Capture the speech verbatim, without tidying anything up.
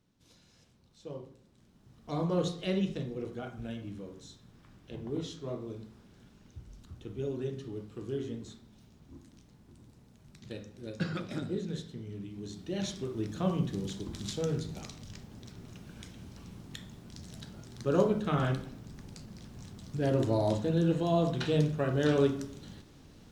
So almost anything would have gotten ninety votes, and we're struggling to build into it provisions that, that the business community was desperately coming to us with concerns about. But over time, that evolved, and it evolved again primarily